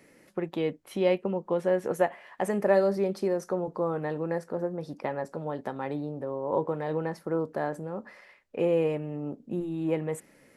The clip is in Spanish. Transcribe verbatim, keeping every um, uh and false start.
porque sí hay como cosas, o sea, hacen tragos bien chidos como con algunas cosas mexicanas, como el tamarindo o con algunas frutas, ¿no? Em, y el mezcal